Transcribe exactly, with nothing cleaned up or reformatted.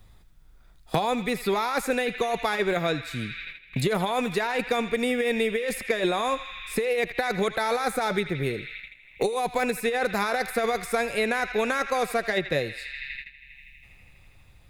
हम विश्वास नहि कऽ पाबि रहल छी जे हम जाहि कंपनीमे निवेश कयलहुँ से एकटा घोटाला साबित भेल। ओ अपन शेयरधारक सभक संग एना कोना कऽ सकैत अछि?